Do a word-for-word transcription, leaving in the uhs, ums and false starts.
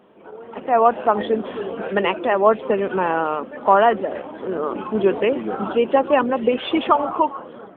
একটা award function মানে একটা অ্যাওয়ার্ড করা যায় পুজোতে, যেটাতে আমরা বেশি সংখ্যক